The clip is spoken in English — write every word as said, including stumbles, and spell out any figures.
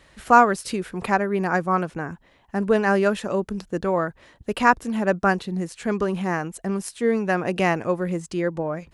Flowers, too, from Katerina Ivanovna, and when Alyosha opened the door, the captain had a bunch in his trembling hands and was strewing them again over his dear boy.